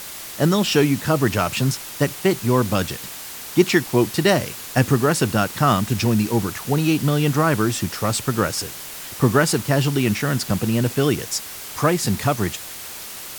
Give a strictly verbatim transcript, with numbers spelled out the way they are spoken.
And they'll show you coverage options that fit your budget. Get your quote today at Progressive dot com to join the over twenty-eight million drivers who trust Progressive. Progressive Casualty Insurance Company and Affiliates. Price and coverage